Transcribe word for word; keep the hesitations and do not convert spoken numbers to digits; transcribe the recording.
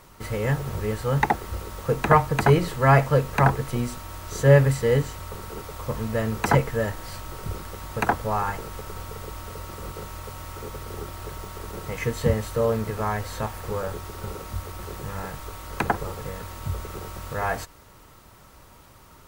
here, obviously. Click properties, right click properties, services, and then tick this. Click apply. It should say installing device software. Right, over here. Right.